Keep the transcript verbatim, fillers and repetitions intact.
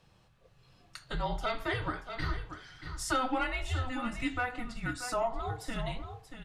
an all-time favorite. So what I need you to do is get back into your sawmill tuning.